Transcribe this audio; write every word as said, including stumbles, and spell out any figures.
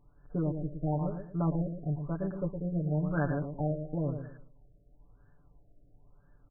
He left his father, mother, and seven sisters and one brother, all slaves.